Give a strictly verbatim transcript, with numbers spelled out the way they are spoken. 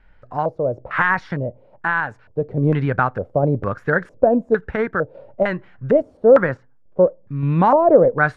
also as passionate as the community about their funny books. They're expensive paper. And this service for moderate restaurants